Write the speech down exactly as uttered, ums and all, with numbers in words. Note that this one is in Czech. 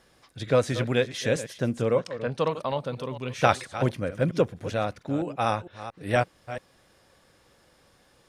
Říkal jsi, že bude šest tento rok? Tento rok, ano, tento rok bude šest. Tak, pojďme, vem to po pořádku a já